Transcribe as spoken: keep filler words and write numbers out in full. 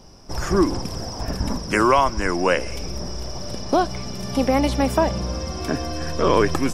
Crew. They're on their way. Look, he bandaged my foot. Oh, it was